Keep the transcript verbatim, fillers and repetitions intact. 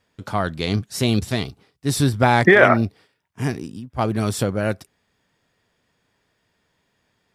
a card game. Same thing. This was back yeah. in, you probably know so about it.